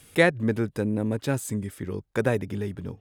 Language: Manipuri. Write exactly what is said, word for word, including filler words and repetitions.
ꯀꯦꯠ ꯃꯤꯗꯜꯇꯟꯅ ꯃꯆꯥꯁꯤꯡꯒꯤ ꯐꯤꯔꯣꯜ ꯀꯗꯥꯏꯗꯒꯤ ꯂꯩꯕꯅꯣ?